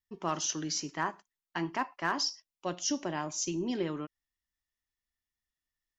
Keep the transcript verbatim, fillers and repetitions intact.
L'import sol·licitat en cap cas pot superar els cinc mil euros.